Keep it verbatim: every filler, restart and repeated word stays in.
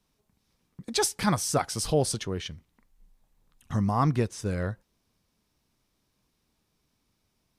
it just kind of sucks, this whole situation. Her mom gets there.